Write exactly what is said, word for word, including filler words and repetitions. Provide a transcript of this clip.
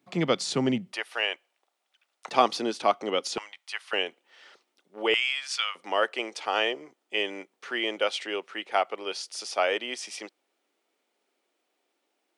talking about so many different, Thompson is talking about so many different ways of marking time in pre-industrial, pre-capitalist societies. He seems